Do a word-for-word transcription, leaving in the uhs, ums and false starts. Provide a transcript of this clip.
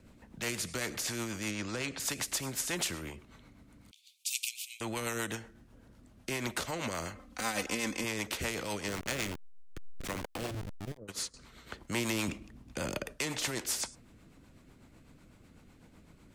dates back to the late sixteenth century. Taken from the word Enkoma, I N N K O M A, from Old Norse, meaning uh, entrance